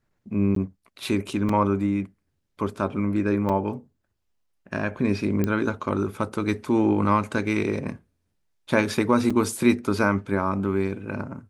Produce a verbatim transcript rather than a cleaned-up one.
mm, cerchi il modo di portarlo in vita di nuovo. Eh, quindi sì, mi trovi d'accordo. Il fatto che tu una volta che... cioè sei quasi costretto sempre a dover